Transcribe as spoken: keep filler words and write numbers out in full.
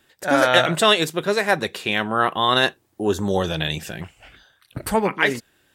Uh, I'm telling you, it's because it had the camera on it was more than anything. Probably. I,